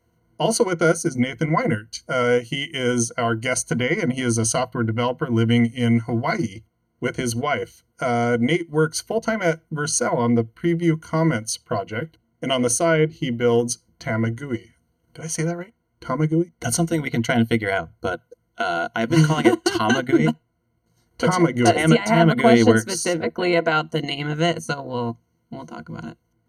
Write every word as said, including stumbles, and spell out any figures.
Also with us is Nathan Weinert. Uh, he is our guest today, and he is a software developer living in Hawaii with his wife. Uh, Nate works full-time at Vercel on the Preview Comments project, and on the side, he builds Tamagui. Did I say that right? Tamagui? That's something we can try and figure out, but uh, I've been calling it Tamagui. Tamagui. Tam- See, I have Tamagui a question works. specifically about the name of it, so we'll we'll talk about it.